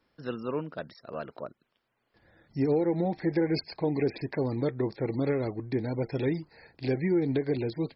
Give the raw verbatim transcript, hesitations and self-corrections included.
ዝርዝሩን ከአዲስ አበባ ልኳል። የኦሮሞ ፌዴራሊስት ኮንግረስ ሊቀመንበር ዶክተር መረራ ጉዲና በተለይ ለቪኦኤ እንደገለጹት